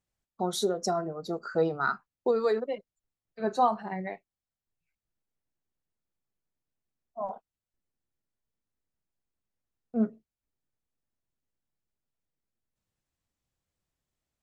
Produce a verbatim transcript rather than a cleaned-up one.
同事的交流就可以吗？我我有点这个状态给。哦，嗯